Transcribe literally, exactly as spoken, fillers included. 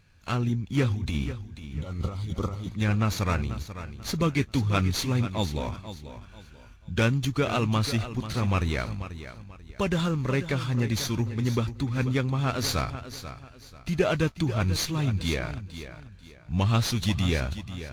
alim Yahudi dan rahib-rahibnya Nasrani sebagai Tuhan selain Allah, dan juga Al-Masih putra Maryam, padahal mereka hanya disuruh menyembah Tuhan yang Maha Esa. Tidak ada Tuhan selain Dia. Maha suci Dia